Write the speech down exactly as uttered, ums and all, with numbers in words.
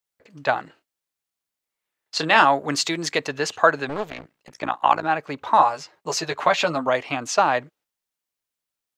Done. So now, when students get to this part of the movie, it's going to automatically pause. They'll see the question on the right-hand side,